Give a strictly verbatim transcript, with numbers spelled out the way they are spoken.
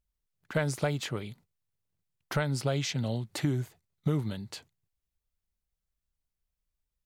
translatory, translational tooth movement.